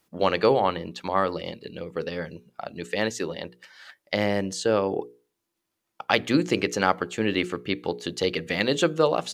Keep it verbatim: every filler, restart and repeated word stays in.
want to go on in Tomorrowland and over there in uh, New Fantasyland. And so I do think it's an opportunity for people to take advantage of the left